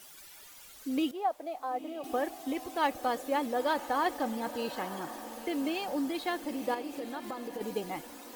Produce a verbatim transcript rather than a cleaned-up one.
मिगी अपने आर्डरें उप्पर फ्लिपकार्ट पासेआ लगातार कमियां पेश आइयां ते में उं'दे शा खरीदारी करना बंद करी देना ऐ।